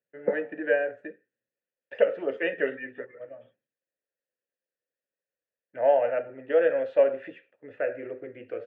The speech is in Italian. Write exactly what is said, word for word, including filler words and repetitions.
in momenti diversi. Però tu lo senti il disco, no? No, l'album migliore non lo so, è difficile come fai a dirlo coi Beatles?